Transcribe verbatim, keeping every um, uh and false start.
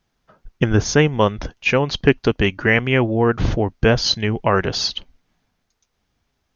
In the same month, Jones picked up a Grammy Award for Best New Artist.